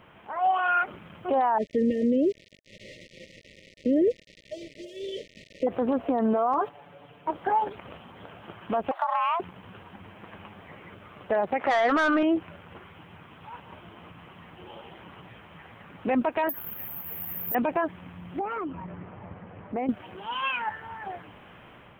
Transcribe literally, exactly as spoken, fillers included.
¿Qué haces, mami? ¿Mm? ¿Qué estás haciendo? ¿Vas a correr? ¿Te vas a caer, mami? Ven para acá. Ven para acá. Ven.